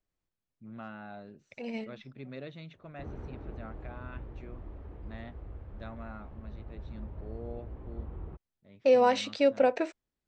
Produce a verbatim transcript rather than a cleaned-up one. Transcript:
Mas eu É, acho que primeiro a gente começa assim a fazer uma cardio, né? Dar uma, uma ajeitadinha no corpo, eu enfim, na acho que o nossa. próprio